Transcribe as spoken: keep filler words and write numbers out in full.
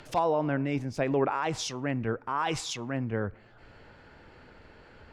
fall on their knees and say, Lord, I surrender, I surrender.